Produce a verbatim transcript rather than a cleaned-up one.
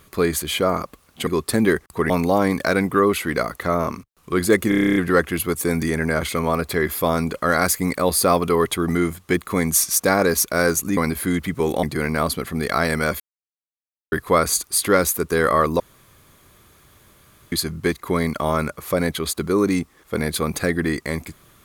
place to shop. Jungle Tinder, according online at ungrocery dot com. Well, executive directors within the International Monetary Fund are asking El Salvador to remove Bitcoin's status as legal in the food. People on do an announcement from the I M F. Request stressed that there are laws use of Bitcoin on financial stability, financial integrity, and